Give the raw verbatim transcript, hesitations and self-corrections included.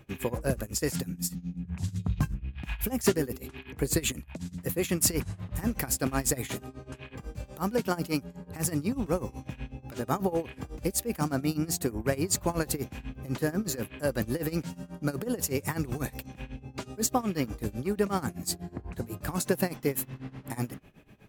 for urban systems. Flexibility, precision, efficiency, and customization. Public lighting has a new role, but above all, it's become a means to raise quality in terms of urban living, mobility, and work, responding to new demands to be cost-effective and